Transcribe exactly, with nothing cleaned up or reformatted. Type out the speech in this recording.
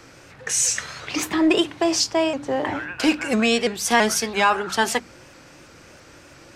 Kız, listende ilk beşteydi. Tek ümidim sensin yavrum, sensin.